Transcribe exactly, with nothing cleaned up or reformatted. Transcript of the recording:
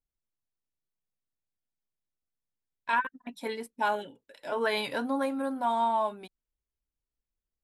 Ah, que eles falam. Eu lembro, eu não lembro o nome.